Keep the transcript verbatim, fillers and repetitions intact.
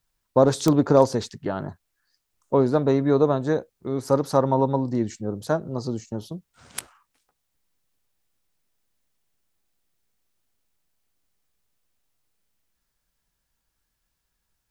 Barışçıl bir kral seçtik yani. O yüzden Baby Yoda bence e, sarıp sarmalamalı diye düşünüyorum. Sen nasıl düşünüyorsun?